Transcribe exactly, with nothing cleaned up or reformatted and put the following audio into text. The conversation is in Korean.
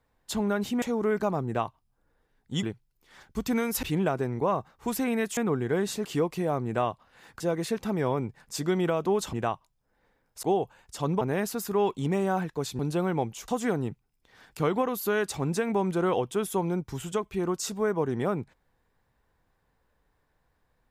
청난 힘의 최후를 감합니다. 이 푸틴은 빈 라덴과 후세인의 최 논리를 실 기억해야 합니다. 그자하기 싫다면 지금이라도 전이다. 고 전번에 스스로 임해야 할 것입니다. 전쟁을 멈추. 서주연님, 결과로서의 전쟁 범죄를 어쩔 수 없는 부수적 피해로 치부해버리면